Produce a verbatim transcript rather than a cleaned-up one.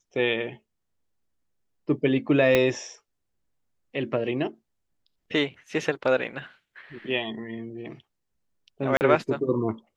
Este, ¿tu película es El Padrino? Sí, sí es El Padrino. Bien, bien, bien. A ver, Entonces, tu basta. turno.